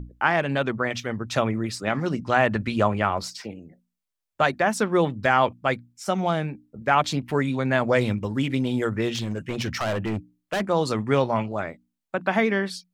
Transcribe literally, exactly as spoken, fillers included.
I had another branch member tell me recently, I'm really glad to be on y'all's team. Like, that's a real vouch, like someone vouching for you in that way and believing in your vision and the things you're trying to do. That goes a real long way. But the haters,